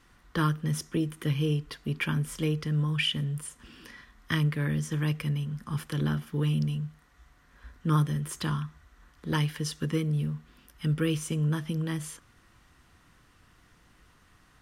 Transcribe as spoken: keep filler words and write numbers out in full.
Darkness breeds the hate we translate emotions. Anger is a reckoning of the love waning. Northern Star, life is within you, embracing nothingness.